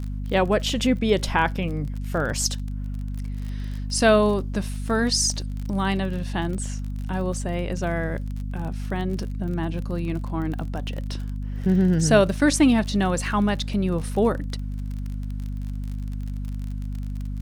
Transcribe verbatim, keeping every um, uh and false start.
Yeah, what should you be attacking first? So the first line of defense, I will say, is our uh, friend, the magical unicorn, a budget. So the first thing you have to know is how much can you afford?